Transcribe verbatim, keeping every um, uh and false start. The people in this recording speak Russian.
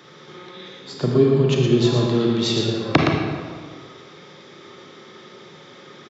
С тобой очень весело делать беседы.